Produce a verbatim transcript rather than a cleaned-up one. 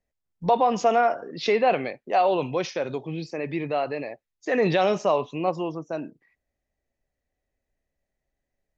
Baban sana şey der mi? Ya oğlum boş ver, dokuzuncu sene bir daha dene. Senin canın sağ olsun. Nasıl olsa sen